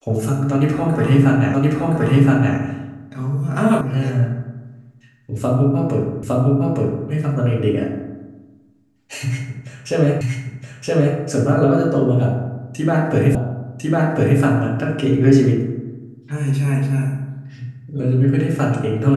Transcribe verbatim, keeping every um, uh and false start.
ผมฟังตอนที่พ่อเปิดให้ฟังอ่ะตอนที่พ่อเปิดให้ฟังอ่ะอ๋ออ้าวเออผมฟังคุณพ่อเปิดฟังคุณพ่อเปิดไม่ฟังตอนเด็กๆอ่ะใช่ไหมใช่ไหมส่วนมากเราก็จะโตมากับที่บ้านเปิดให้ฟังที่บ้านเปิดให้ฟังมาตั้งเก่งด้วยชีวิตใช่ใช่ใช่เราจะไม่ค่อยได้ฟังเองเท่า